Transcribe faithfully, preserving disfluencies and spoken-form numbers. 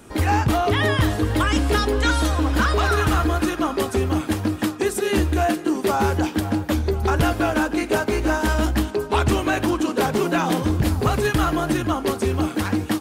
Yeah, oh. Yeah. My top down. Motima, motima, motima. Ici que tu vada. Alabara giga giga. Matume kutuda tuda. Motima, motima, motima.